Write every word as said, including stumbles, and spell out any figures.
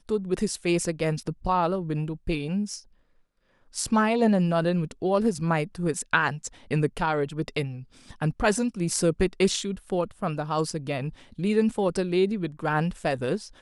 stood with his face against the parlor window panes, smiling and nodding with all his might to his aunt in the carriage within, and presently Sir Pitt issued forth from the house again, leading forth a lady with grand feathers,